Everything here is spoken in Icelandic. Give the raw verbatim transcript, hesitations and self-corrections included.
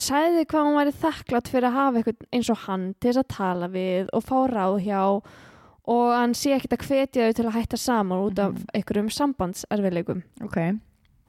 sagði hvað hún væri þakklátt fyrir að hafa eitthvað eins og hann til þess að tala við og fá ráð hjá og hann sé ekkert að hvetja þau til að hætta saman út af einhverjum sambandserfiðleikum. Ok.